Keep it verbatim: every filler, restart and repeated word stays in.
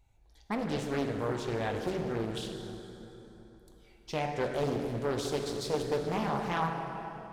Let me just read a verse here out of Hebrews chapter eight and verse six. It says, "But now how